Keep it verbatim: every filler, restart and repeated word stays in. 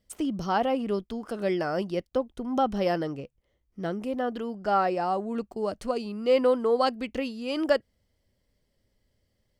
ಜಾಸ್ತಿ ಭಾರ ಇರೋ ತೂಕಗಳ್ನ ಎತ್ತೋಕ್ ತುಂಬಾ ಭಯ ನಂಗೆ. ನಂಗೇನಾದ್ರೂ ಗಾಯ, ಉಳುಕು ಅಥ್ವಾ ಇನ್ನೇನೋ ನೋವಾಗ್ಬಿಟ್ರೆ ಏನ್ಗತಿ?